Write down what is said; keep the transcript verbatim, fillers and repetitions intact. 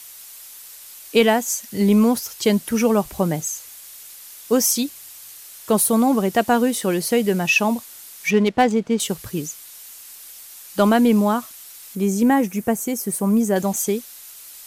Hélas, les monstres tiennent toujours leurs promesses. Aussi, quand son ombre est apparue sur le seuil de ma chambre, je n'ai pas été surprise. Dans ma mémoire, les images du passé se sont mises à danser,